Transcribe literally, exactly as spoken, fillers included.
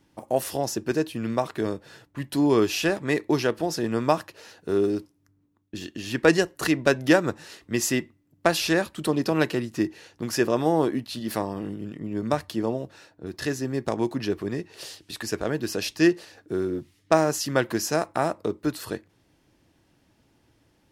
En France, c'est peut-être une marque euh, plutôt euh, chère, mais au Japon, c'est une marque, euh, je vais pas dire très bas de gamme, mais c'est pas cher tout en étant de la qualité. Donc c'est vraiment utile, enfin une, une marque qui est vraiment euh, très aimée par beaucoup de Japonais, puisque ça permet de s'acheter euh, pas si mal que ça à euh, peu de frais.